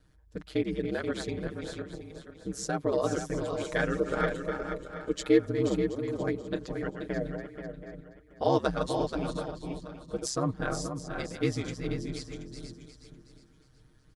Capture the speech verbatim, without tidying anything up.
that Katie had never seen, never seen, and several other things were scattered about, which gave the moon quite a different air. All the house was used, but somehow it is easy.